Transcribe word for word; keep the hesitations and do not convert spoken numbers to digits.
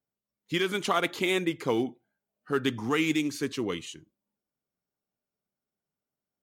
He doesn't try to candy coat her degrading situation.